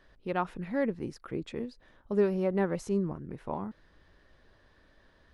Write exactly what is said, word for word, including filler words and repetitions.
He had often heard of these creatures, although he had never seen one before.